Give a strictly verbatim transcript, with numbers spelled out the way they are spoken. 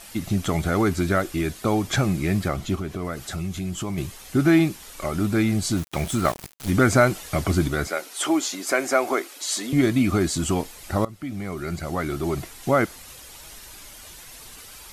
请总裁魏哲家也都趁演讲机会对外澄清说明。刘德音啊，刘德音是董事长，礼拜三啊，不是礼拜三，出席三三会十一月例会时说，台湾并没有人才外流的问题，外